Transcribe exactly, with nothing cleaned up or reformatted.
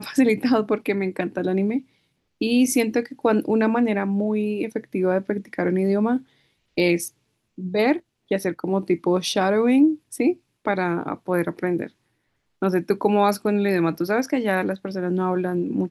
facilitado porque me encanta el anime y siento que cuan- una manera muy efectiva de practicar un idioma es ver y hacer como tipo shadowing, ¿sí? Para poder aprender. No sé, ¿tú cómo vas con el idioma? Tú sabes que allá las personas no hablan mucho.